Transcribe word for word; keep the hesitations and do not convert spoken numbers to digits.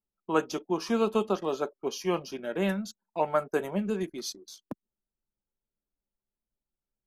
l'execució de totes les actuacions inherents al manteniment d'edificis.